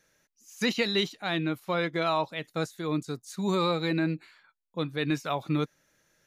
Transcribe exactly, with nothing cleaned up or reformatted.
sicherlich eine Folge auch etwas für unsere Zuhörerinnen. Und wenn es auch nur